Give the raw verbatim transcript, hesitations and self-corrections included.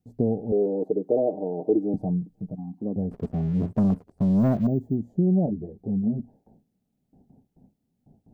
と、それから堀潤さん、それから津田大介さん、吉田夏樹さんが毎週週替わりで当面